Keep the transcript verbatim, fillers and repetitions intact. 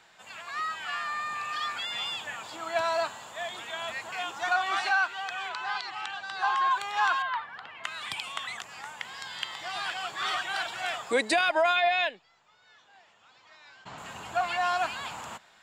Good job, Ryan!